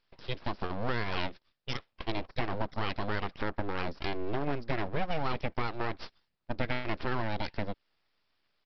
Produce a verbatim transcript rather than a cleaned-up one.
people survive, and it's going to look like a lot of compromise, and no one's going to really like it that much, but they're going to tolerate it because